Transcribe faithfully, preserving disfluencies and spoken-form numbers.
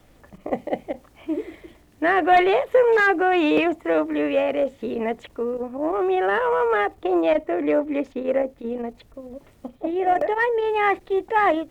На голецом ногу и струблю вересиночку, умила матки нету, люблю сиротиночку. Сирота меня скитает,